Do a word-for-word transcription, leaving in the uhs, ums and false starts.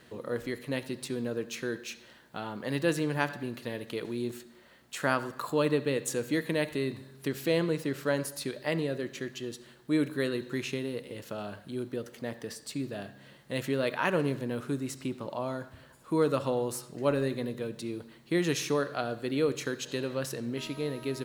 or if you're connected to another church, um, and it doesn't even have to be in Connecticut. We've traveled quite a bit. So if you're connected through family, through friends, to any other churches, we would greatly appreciate it if uh, you would be able to connect us to that. And if you're like, I don't even know who these people are, who are the Hulls, what are they going to go do? Here's a short uh, video a church did of us in Michigan. It gives